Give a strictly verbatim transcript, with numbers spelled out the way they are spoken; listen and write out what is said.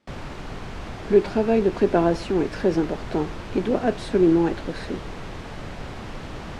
Le travail de préparation est très important et doit absolument être fait.